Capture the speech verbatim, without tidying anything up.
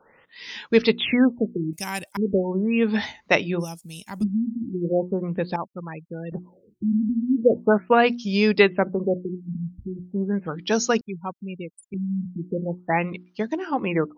We have to choose to say, God, I believe that you love me. I believe that you're working this out for my good. I believe that just like you did something good for me in these seasons, or just like you helped me to experience goodness then, you're going to help me to